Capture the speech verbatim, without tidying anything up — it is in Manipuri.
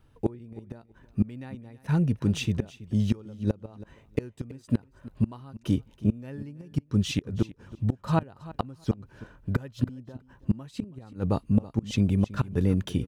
ꯑꯣꯏꯔꯤꯉꯩꯗ ꯃꯤꯅꯥꯏ ꯅꯥꯏꯊꯥꯡꯒꯤ ꯄꯨꯟꯁꯤꯗ ꯌꯣꯜꯂꯝꯂꯕ ꯏꯜꯇꯨꯠꯃꯤꯁꯅ ꯃꯍꯥꯛꯀꯤ ꯉꯜꯂꯤꯉꯩꯒꯤ ꯄꯨꯟꯁꯤ ꯑꯗꯨ ꯕꯨꯈꯥꯔꯥ ꯑꯃꯁꯨꯡ ꯘꯖꯅꯤꯗ ꯃꯁꯤꯡ ꯌꯥꯝꯂꯕ ꯃꯄꯨꯁꯤꯡꯒꯤ ꯃꯈꯥꯗ ꯂꯦꯟꯈꯤ꯫